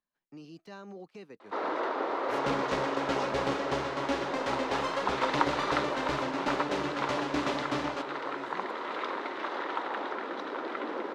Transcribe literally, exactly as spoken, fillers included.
נהייתה מורכבת יותר.